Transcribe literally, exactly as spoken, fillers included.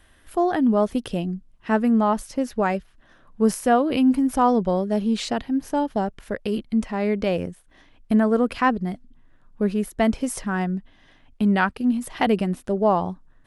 full and wealthy king, having lost his wife, was so inconsolable that he shut himself up for eight entire days in a little cabinet, where he spent his time in knocking his head against the wall,